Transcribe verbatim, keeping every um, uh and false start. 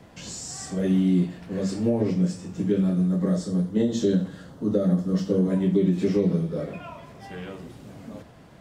свои возможности, тебе надо набрасывать меньше ударов, но что они были тяжелые удары.